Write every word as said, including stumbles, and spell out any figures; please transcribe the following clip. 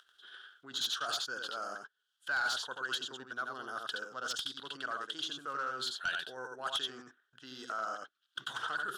We just trust that uh, vast corporations will be benevolent enough to let us keep looking at our vacation photos right. or watching the uh, pornography